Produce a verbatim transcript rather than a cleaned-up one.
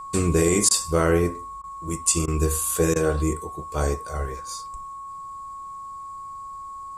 Election dates varied within the federally occupied areas.